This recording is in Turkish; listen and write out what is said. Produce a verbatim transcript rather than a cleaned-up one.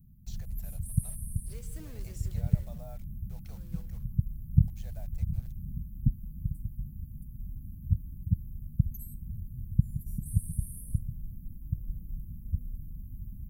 başka bir tarafında. Resim mi? Eski resim arabalar, yok yok yok yok. Objeler, teknoloji.